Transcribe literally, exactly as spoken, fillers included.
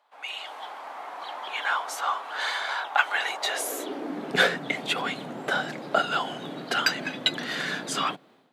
me, you know, so I'm really just enjoying the alone time. So I'm